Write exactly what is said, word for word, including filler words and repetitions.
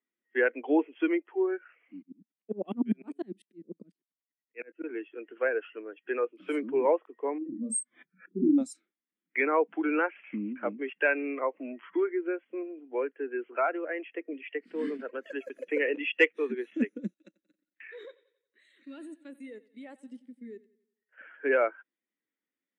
Wir hatten einen großen Swimmingpool. Mhm. Oh, auch noch mit Wasser im Spiel, oh Gott. Ja, natürlich. Und das war ja das Schlimme. Ich bin aus dem Swimmingpool rausgekommen. Was? Pudelnass. Genau, pudelnass. Mhm. Hab mich dann auf dem Stuhl gesessen, wollte das Radio einstecken in die Steckdose und hab natürlich mit dem Finger in die Steckdose gesteckt. Was ist passiert? Wie hast du dich gefühlt? Ja,